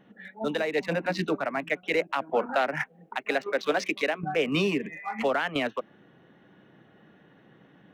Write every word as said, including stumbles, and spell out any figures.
donde la Dirección de Tránsito de Bucaramanga quiere aportar a que las personas que quieran venir foráneas,